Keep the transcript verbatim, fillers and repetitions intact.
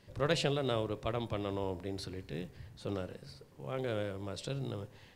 ப்ரொடக்ஷனில் நான் ஒரு படம் பண்ணணும் அப்படின்னு சொல்லிட்டு சொன்னார். வாங்க மாஸ்டர்,